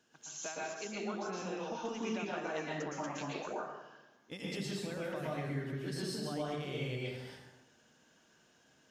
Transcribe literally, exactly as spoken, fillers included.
That's in the works and will hopefully be done by the end of twenty twenty-four. And just to clarify here, this is like a